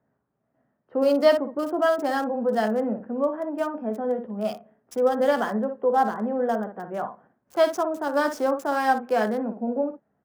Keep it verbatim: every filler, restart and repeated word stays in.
조인재 북부소방재난본부장은 근무 환경 개선을 통해 직원들의 만족도가 많이 올라갔다며 새 청사가 지역사회와 함께하는 공공